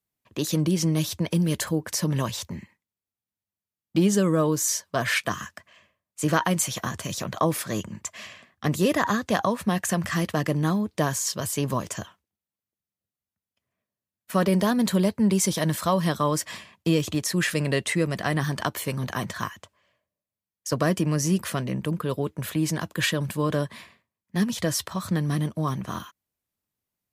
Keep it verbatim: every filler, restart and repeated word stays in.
die ich in diesen Nächten in mir trug, zum Leuchten. Diese Rose war stark. Sie war einzigartig und aufregend, und jede Art der Aufmerksamkeit war genau das, was sie wollte. Vor den Damentoiletten ließ sich eine Frau heraus, ehe ich die zuschwingende Tür mit einer Hand abfing und eintrat. Sobald die Musik von den dunkelroten Fliesen abgeschirmt wurde, nahm ich das Pochen in meinen Ohren wahr.